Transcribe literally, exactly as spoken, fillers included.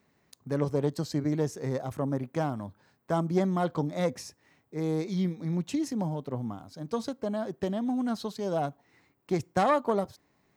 de los derechos civiles eh, afroamericanos. También Malcolm X eh, y, y muchísimos otros más. Entonces ten, tenemos una sociedad que estaba colapsando.